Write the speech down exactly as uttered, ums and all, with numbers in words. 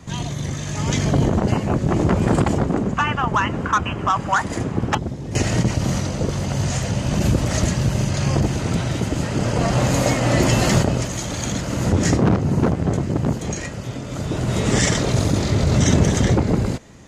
five oh one, copy twelve four.